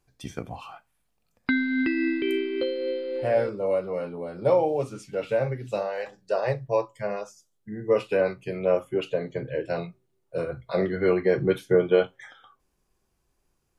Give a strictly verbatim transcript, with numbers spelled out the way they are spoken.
diese Woche. Hallo, hallo, hallo, hallo. Es ist wieder Sternwege-Zeit, dein Podcast über Sternkinder, für Sternkindeltern, äh, Angehörige, Mitführende